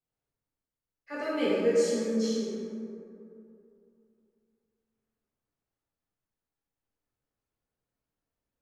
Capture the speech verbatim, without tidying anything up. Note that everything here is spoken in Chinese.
他的哪一个亲戚？